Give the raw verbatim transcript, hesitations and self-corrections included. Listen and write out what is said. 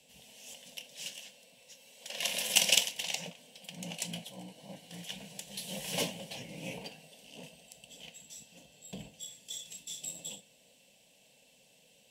That's all look like